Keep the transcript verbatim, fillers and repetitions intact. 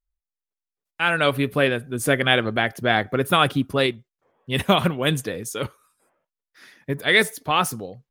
I don't know if he played the, the second night of a back-to-back, but it's not like he played, you know, on Wednesday. So it, I guess it's possible.